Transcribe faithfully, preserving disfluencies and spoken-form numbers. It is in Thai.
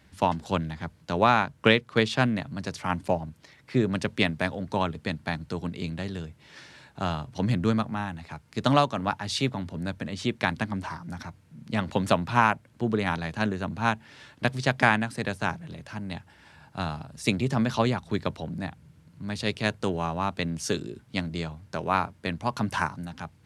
transform คนนะครับแต่ว่า great question เนี่ยมันจะ transform คือมันจะเปลี่ยนแปลงองค์กรหรือเปลี่ยนแปลงตัวคนเองได้เลยผมเห็นด้วยมากๆนะครับคือต้องเล่าก่อนว่าอาชีพของผมเนี่ยเป็นอาชีพการตั้งคำถามนะครับอย่างผมสัมภาษณ์ผู้บริหารหลายท่านหรือสัมภาษณ์นักวิชาการนักเศรษฐศาสตร์หลายท่านเนี่ยสิ่งที่ทำให้เขาอยากคุยกับผมเนี่ยไม่ใช่แค่ตัวว่าเป็นสื่ออย่างเดียวแต่ว่าเป็นเพราะคำถามนะครับ